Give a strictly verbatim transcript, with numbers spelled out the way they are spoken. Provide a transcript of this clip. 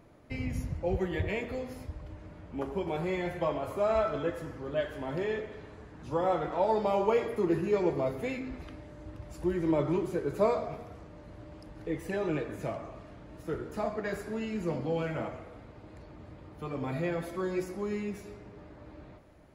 Over your ankles. I'm gonna put my hands by my side, relax, relax my head, driving all of my weight through the heel of my feet, squeezing my glutes at the top, exhaling at the top. So at the top of that squeeze, I'm going up. Feeling my hamstring squeeze.